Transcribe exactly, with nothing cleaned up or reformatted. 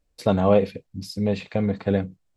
اصلا انا واقف، بس ماشي كمل كلام.